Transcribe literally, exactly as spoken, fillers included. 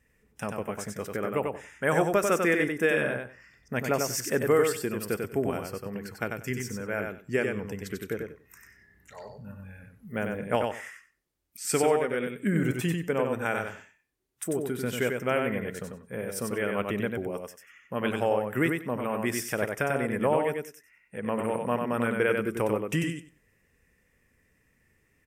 Tampa faktiskt inte har spelat bra. Men jag hoppas att det är lite sån här klassisk adversity de stöter på här, så att de liksom skärper till sig när det väl gäller någonting i slutspelet. Ja. Men ja, så var det väl urtypen av den här tjugohundratjugoett-värvningen liksom, eh, som vi redan varit inne på, att man vill ha grit, man vill ha en viss karaktär in i laget, eh, man, vill ha, man, man är beredd att betala dyrt